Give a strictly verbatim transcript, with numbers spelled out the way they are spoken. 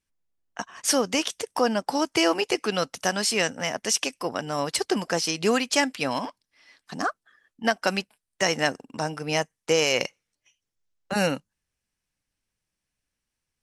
あ、そう、できて、この工程を見ていくのって楽しいよね。私結構、あの、ちょっと昔、料理チャンピオンかななんかみたいな番組あって、うん。